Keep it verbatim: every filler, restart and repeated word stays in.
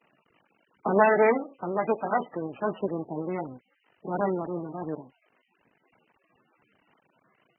Hala ere, aldaketa asko izan ziren taldean, garaiaren arabera.